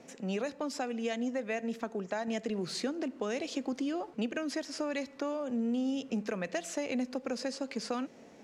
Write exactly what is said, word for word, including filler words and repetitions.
Ni responsabilidad, ni deber, ni facultad, ni atribución del Poder Ejecutivo, ni pronunciarse sobre esto, ni intrometerse en estos procesos que son